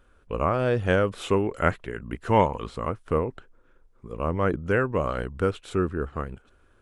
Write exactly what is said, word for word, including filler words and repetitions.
But I have so acted because I felt that I might thereby best serve your highness.